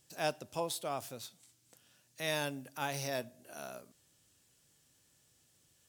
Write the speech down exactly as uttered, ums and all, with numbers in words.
at the post office, and I had uh,